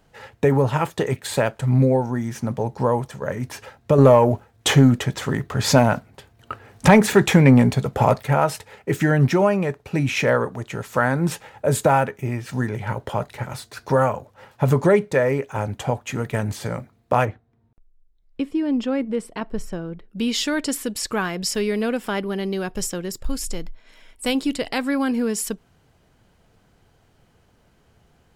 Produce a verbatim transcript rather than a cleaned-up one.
they will have to accept more reasonable growth rates below two to three percent. Thanks for tuning into the podcast. If you're enjoying it, please share it with your friends, as that is really how podcasts grow. Have a great day and talk to you again soon. Bye. If you enjoyed this episode, be sure to subscribe so you're notified when a new episode is posted. Thank you to everyone who has supported